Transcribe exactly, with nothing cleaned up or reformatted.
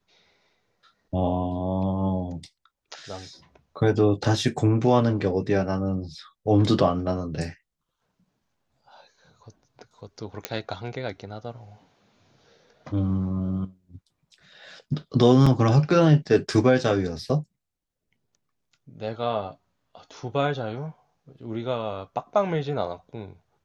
어, 난, 그래도 다시 공부하는 게 어디야. 나는 엄두도 안 나는데. 그것, 그것도 그렇게 하니까 한계가 있긴 하더라고. 음, 너는 그럼 학교 다닐 때 두발자유였어? 내가 아, 두발 자유? 우리가 빡빡 밀진 않았고